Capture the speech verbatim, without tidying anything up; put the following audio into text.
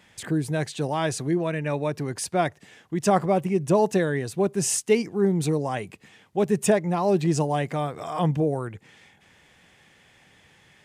Cruise next July, so we want to know what to expect. We talk about the adult areas, what the staterooms are like, what the technologies are like on, on board.